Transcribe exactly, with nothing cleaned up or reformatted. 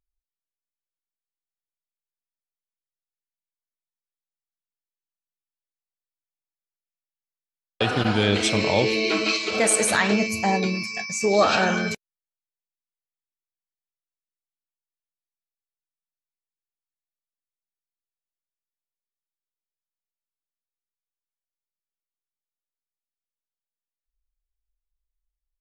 Zeichnen wir jetzt schon auf? Das ist eigentlich ähm, so... Ähm